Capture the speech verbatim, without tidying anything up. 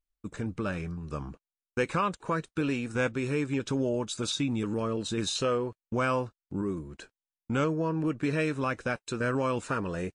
Who can blame them? They can't quite believe their behavior towards the senior royals is so, well, rude. No one would behave like that to their royal family,